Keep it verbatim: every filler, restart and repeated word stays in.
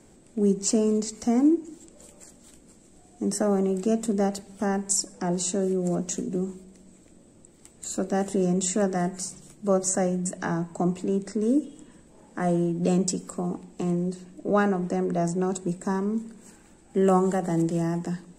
we chained ten, and so when we get to that part, I'll show you what to do, so that we ensure that both sides are completely identical and one of them does not become longer than the other.